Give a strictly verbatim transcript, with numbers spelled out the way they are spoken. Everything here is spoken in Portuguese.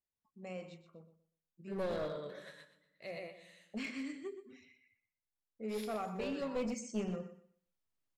Médico. Biólogo. Não. É, Eu ia falar não. biomedicino.